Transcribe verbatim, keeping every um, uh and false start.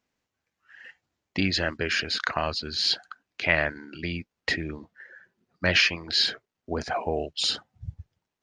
These ambitious causes can lead to meshings with holes.